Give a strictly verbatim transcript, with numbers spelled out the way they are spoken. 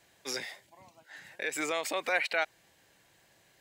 Esses vão são testados.